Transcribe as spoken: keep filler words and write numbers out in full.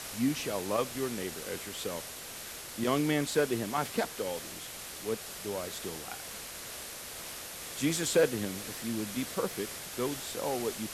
You shall love your neighbor as yourself. The young man said to him, I've kept all these. What do I still lack? Jesus said to him, if you would be perfect, go sell what you